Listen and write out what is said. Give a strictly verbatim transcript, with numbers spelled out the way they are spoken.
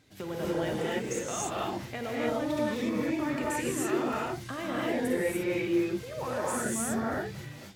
Fill in the blanks. Oh. And a little extra green I can see. I am ready to you. You are smart.